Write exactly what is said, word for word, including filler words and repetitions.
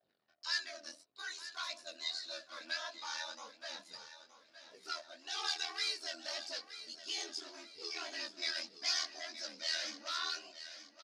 under the Three Strikes Initiative for Nonviolent Offenses. So for no other reason than to begin to repeal that very backwards and very wrong